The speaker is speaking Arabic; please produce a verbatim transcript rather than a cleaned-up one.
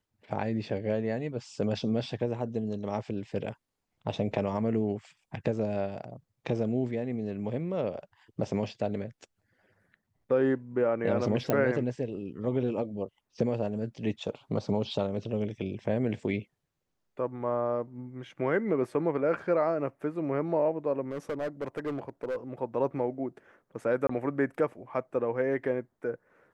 فعادي شغال يعني، بس مش مشى كذا حد من اللي معاه في الفرقة، عشان كانوا عملوا في كذا كذا موف يعني من المهمة، ما سمعوش التعليمات. طيب يعني يعني ما انا مش سمعوش تعليمات فاهم. الناس الراجل الأكبر، سمعوا تعليمات ريتشر، ما سمعوش تعليمات الراجل اللي فاهم اللي فوقيه. طب ما مش مهم، بس هم في الاخر ع- نفذوا مهمة وقبضوا على مثلا اكبر تاجر مخدرات مخدرات موجود. فساعتها المفروض بيتكافئوا حتى لو هي كانت